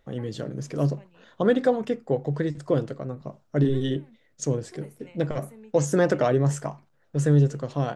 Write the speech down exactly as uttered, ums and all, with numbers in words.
イメージあるんですけど、あと、確かに。アメリカも結構国立公園とかなんかありうんうん。そうですけど、そうですね。なんかヨセミおすすめとかあテ。りますか？ヨセミテとか、はい。